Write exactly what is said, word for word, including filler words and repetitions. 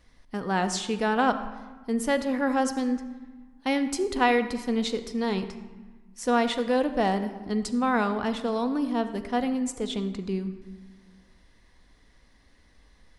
At last she got up and said to her husband, "I am too tired to finish it tonight, so I shall go to bed, and tomorrow I shall only have the cutting and stitching to do."